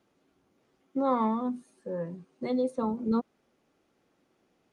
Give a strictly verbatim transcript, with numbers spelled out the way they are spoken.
Nossa, eles são não